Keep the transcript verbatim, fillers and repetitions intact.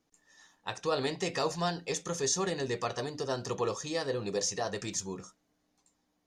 Actualmente Kaufman es profesor en el departamento de antropología de la Universidad de Pittsburgh.